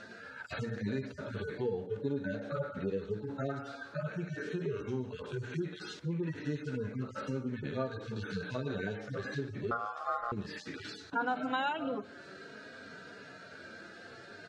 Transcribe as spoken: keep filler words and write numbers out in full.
A gente identifica, pô, oportunidade para ter os resultados, para que seja junto aos efeitos no benefício da implantação de melhores condições salariais para os servidores municípios. A nossa maior luta